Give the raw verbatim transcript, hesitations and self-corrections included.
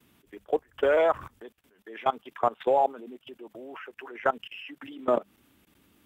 des producteurs, des, des gens qui transforment, les métiers de bouche, tous les gens qui subliment